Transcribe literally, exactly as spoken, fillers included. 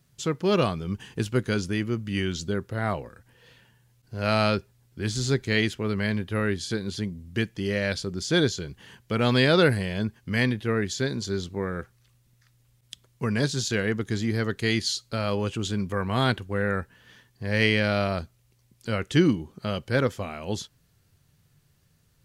are put on them is because they've abused their power. Uh, this is a case where the mandatory sentencing bit the ass of the citizen. But on the other hand, mandatory sentences were were necessary because you have a case uh, which was in Vermont where a uh, uh, two uh, pedophiles